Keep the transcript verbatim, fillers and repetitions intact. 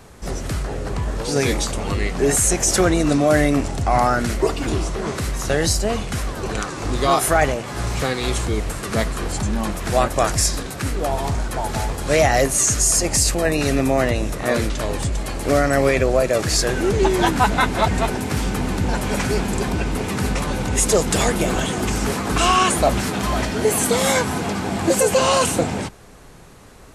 Like, six twenty. It's six twenty in the morning on Thursday? Yeah. We got oh, Friday. Chinese food for breakfast. No. Walk box. But yeah, it's six twenty in the morning and toast. We're on our way to White Oak, so it's still dark out. Awesome! This is awesome! This is awesome!